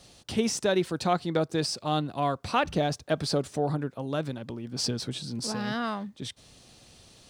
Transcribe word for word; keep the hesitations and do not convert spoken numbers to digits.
case study for talking about this on our podcast, episode four hundred eleven, I believe this is, which is insane. Wow. Just